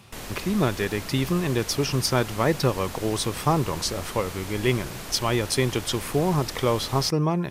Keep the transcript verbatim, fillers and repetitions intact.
Klimadetektiven in der Zwischenzeit weitere große Fahndungserfolge gelingen. Zwei Jahrzehnte zuvor hat Klaus Hasselmann